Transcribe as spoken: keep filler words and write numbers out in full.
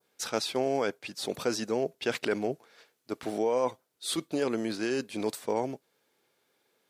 l'administration et puis de son président, Pierre Clément, de pouvoir soutenir le musée d'une autre forme.